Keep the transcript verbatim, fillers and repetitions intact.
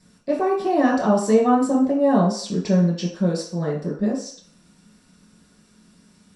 "If I can't, I'll save on something else," returned the jocose philanthropist.